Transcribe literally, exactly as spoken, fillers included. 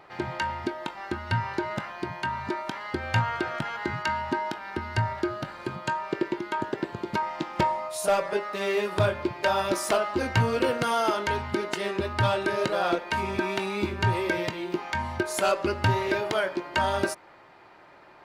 सब ते वड्डा सतगुर नानक जिन कल राखी मेरी, सब ते वड्डा